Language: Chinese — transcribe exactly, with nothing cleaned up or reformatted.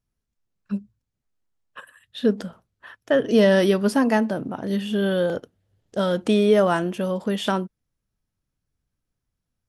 是的，但也也不算干等吧，就是呃第一页完了之后会上。